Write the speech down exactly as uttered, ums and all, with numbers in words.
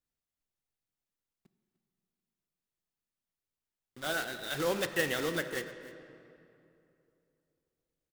لا لا، هقولهم لك تاني هقولهم لك تاني